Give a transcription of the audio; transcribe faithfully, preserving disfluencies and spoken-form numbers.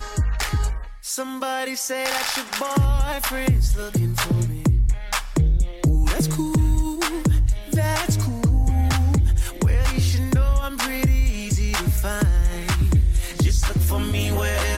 Somebody say that your boyfriend's looking for me. Ooh, that's cool, that's cool. Well, you should know I'm pretty easy to find. Just look for me where